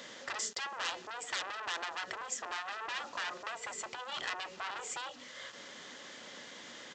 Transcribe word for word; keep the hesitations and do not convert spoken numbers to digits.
Kristin નાઇટની સામે માનવવધની સુનાવણીમાં કોર્ટને CCTV અને policy